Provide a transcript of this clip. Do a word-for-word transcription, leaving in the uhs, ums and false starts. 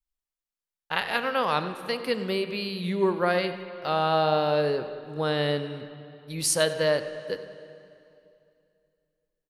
I, I don't know. I'm thinking maybe you were right uh, when you said that, that